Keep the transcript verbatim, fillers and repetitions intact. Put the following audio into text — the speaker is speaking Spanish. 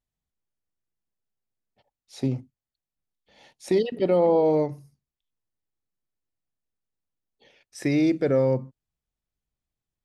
Sí, sí, pero, sí, pero